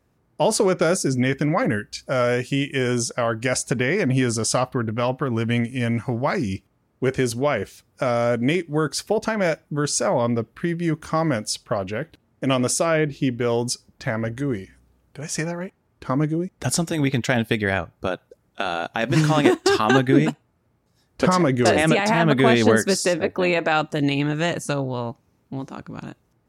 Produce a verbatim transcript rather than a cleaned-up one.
Also with us is Nathan Weinert. Uh, he is our guest today, and he is a software developer living in Hawaii with his wife. Uh, Nate works full-time at Vercel on the Preview Comments project, and on the side, he builds Tamagui. Did I say that right? Tamagui? That's something we can try and figure out, but uh, I've been calling it Tamagui. Tamagui. But, Tam- see, I have Tamagui a question works. specifically about the name of it, so we'll we'll talk about it.